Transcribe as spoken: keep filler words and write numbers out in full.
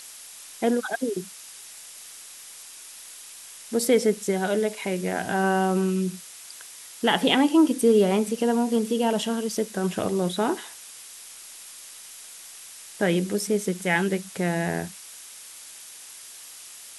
حلو قوي. بصي يا ستي هقول لك حاجه. أم... لا، في اماكن كتير، يعني انت كده ممكن تيجي على شهر ستة ان شاء الله، صح؟ طيب بصي يا ستي، عندك